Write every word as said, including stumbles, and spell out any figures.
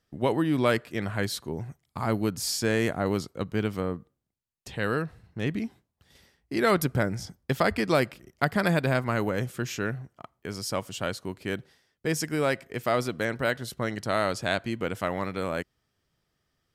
What were you like in high school? I would say I was a bit of a terror, maybe. You know, it depends. If I could, like, I kind of had to have my way, for sure, as a selfish high school kid. Basically, like, if I was at band practice playing guitar, I was happy. But if I wanted to, like,